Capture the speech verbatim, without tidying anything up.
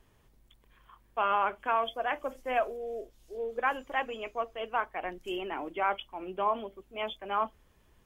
Pa, kao što rekao ste, u, u gradu Trebinje postoje dva karantena. U đačkom domu su smještene